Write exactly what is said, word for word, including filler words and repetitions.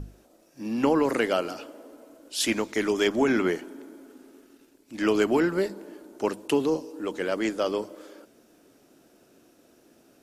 no lo regala, sino que lo devuelve. Lo devuelve por todo lo que le habéis dado